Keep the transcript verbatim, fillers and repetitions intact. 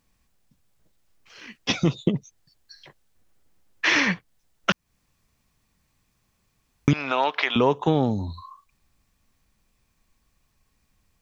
Uy, no, qué loco.